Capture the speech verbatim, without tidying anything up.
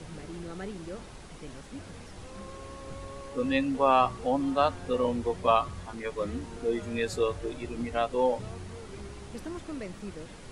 Marino amarillo de los Beatles. 음행과 온갖 더러운 것과 탐욕은 너희 중에서 그 이름이라도 Estamos convencidos